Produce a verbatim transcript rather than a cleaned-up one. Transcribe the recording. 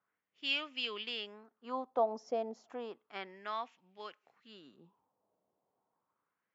Hillview Link Eu Tong Sen Street and North Boat Quay